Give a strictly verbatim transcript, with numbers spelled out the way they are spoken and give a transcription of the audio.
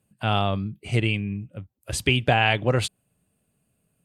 um, hitting a, a speed bag? What are